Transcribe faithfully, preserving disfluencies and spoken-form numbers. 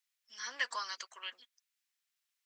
なんでこんなところに。